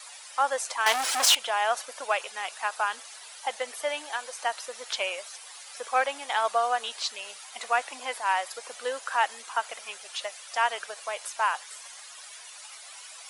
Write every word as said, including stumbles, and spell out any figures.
All this time, Mister Giles, with the white nightcap on, had been sitting on the steps of the chaise, supporting an elbow on each knee, and wiping his eyes with a blue cotton pocket-handkerchief dotted with white spots.